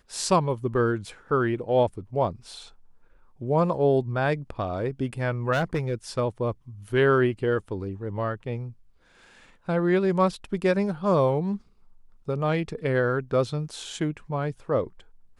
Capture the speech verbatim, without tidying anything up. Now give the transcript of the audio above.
Some of the birds hurried off at once. One old magpie began wrapping itself up very carefully, remarking, "I really must be getting home. The night air doesn't suit my throat."